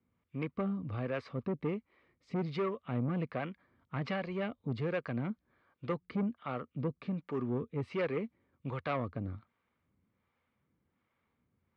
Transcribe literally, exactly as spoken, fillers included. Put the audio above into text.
ᱱᱤᱯᱟᱦ virus ᱦᱚᱛᱮᱛᱮ ᱥᱤᱨᱡᱟᱹᱣ ᱟᱭᱢᱟ ᱞᱮᱠᱟᱱ ᱟᱡᱟᱨ ᱨᱮᱭᱟᱜ ᱩᱡᱷᱟᱹᱨ ᱟᱠᱟᱱᱟ ᱫᱚᱠᱠᱷᱤᱱ ᱟᱨ ᱫᱚᱠᱠᱷᱤᱱ ᱯᱩᱨᱵᱚ ᱮᱥᱤᱭᱟ ᱨᱮ ᱜᱷᱚᱴᱟᱣ ᱟᱠᱟᱱᱟ ᱾